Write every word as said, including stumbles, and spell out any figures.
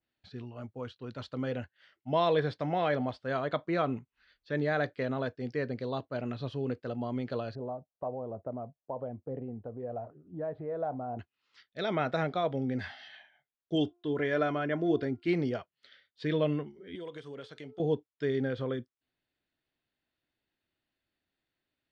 silloin poistui tästä meidän maallisesta maailmasta ja aika pian sen jälkeen alettiin tietenkin Lappeenrannassa suunnittelemaan, minkälaisilla tavoilla tämä Paven perintö vielä jäisi elämään, elämään tähän kaupungin kulttuurielämään ja muutenkin. Ja silloin julkisuudessakin puhuttiin, se oli